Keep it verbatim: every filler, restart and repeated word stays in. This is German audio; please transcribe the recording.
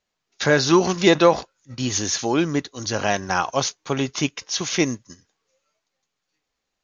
Versuchen wir doch, dieses wohl mit unserer Nahostpolitik zu finden.